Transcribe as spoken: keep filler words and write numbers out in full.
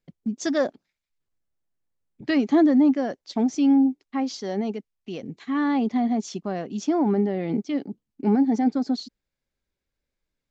你这个对他的那个重新开始的那个点太太太奇怪了。以前我们的人就我们好像做错事。